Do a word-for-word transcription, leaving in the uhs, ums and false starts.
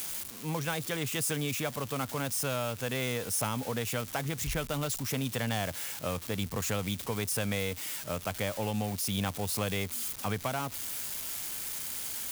možná i chtěl ještě silnější a proto nakonec tedy sám odešel. Takže přišel tenhle zkušený trenér, který prošel Vítkovicemi, také Olomoucí naposledy a vypadá